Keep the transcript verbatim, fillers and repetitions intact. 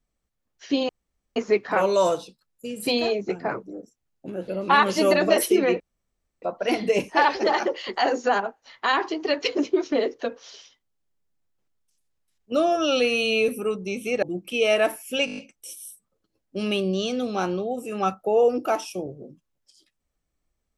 Física. Biológico. Física. Física. Ai, meu Deus. Como eu tô no mesmo Arte e jogo, vai entretenimento. para aprender. Exato. Arte e entretenimento. No livro diz o que era Flix? Um menino, uma nuvem, uma cor, um cachorro.